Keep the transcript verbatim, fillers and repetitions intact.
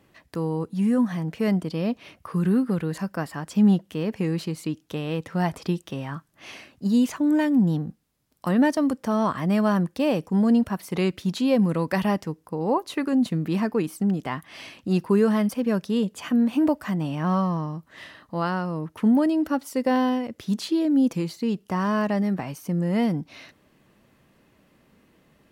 또 유용한 표현들을 고루고루 섞어서 재미있게 배우실 수 있게 도와드릴게요. 이성랑님, 얼마 전부터 아내와 함께 굿모닝 팝스를 비지엠으로 깔아두고 출근 준비하고 있습니다. 이 고요한 새벽이 참 행복하네요. 와우, 굿모닝 팝스가 비지엠이 될 수 있다라는 말씀은